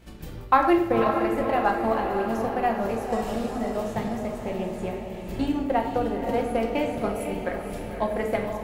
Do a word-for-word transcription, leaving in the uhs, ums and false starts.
Arbor Freight ofrece trabajo a nuevos operadores con mínimo de dos años de experiencia y un tractor de tres ejes con slipper. Ofrecemos